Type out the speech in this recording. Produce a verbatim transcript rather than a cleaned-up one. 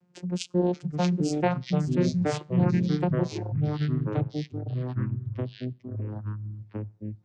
The school to find the steps and business.